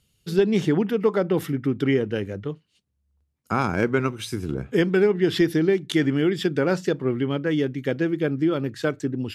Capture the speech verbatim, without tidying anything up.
δεν είχε ούτε το κατόφλι του τρία τοις εκατό. Α, έμπαινε όποιος ήθελε. Έμπαινε όποιος ήθελε και δημιούργησε τεράστια προβλήματα γιατί κατέβηκαν δύο ανεξάρτητοι